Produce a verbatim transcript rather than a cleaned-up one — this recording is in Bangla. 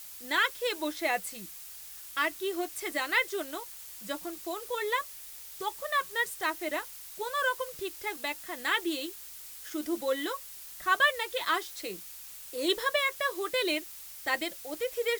না খেয়ে বসে আছি। আর কি হচ্ছে জানার জন্য যখন ফোন করলাম, তখন আপনার স্টাফেরা কোনোরকম ঠিকঠাক ব্যাখ্যা না দিয়েই শুধু বলল খাবার নাকি আসছে। এইভাবে একটা হোটেলের তাদের অতিথিদের